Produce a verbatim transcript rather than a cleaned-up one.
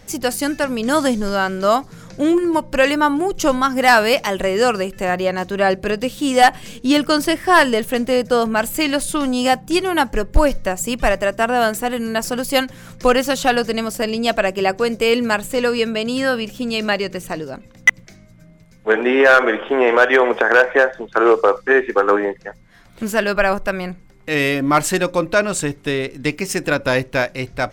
situación terminó desnudando un problema mucho más grave alrededor de esta área natural protegida, y el concejal del Frente de Todos, Marcelo Zúñiga, tiene una propuesta, ¿sí?, para tratar de avanzar en una solución. Por eso ya lo tenemos en línea para que la cuente él. Marcelo, bienvenido. Virginia y Mario te saludan. Buen día, Virginia y Mario, muchas gracias. Un saludo para ustedes y para la audiencia. Un saludo para vos también. Eh, Marcelo, contanos este, de qué se trata esta, esta